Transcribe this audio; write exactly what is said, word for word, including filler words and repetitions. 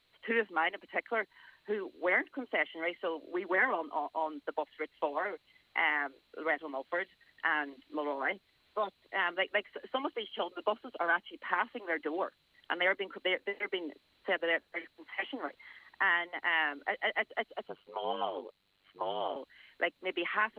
two of mine in particular, who weren't concessionary. So we were on, on, on the bus route for um, Rental Milford and Mulroy. But um, like, like some of these children, the buses are actually passing their door, and they're being they're, they're being said that they're concessionary, and um, it, it, it, it's a small, small, like maybe half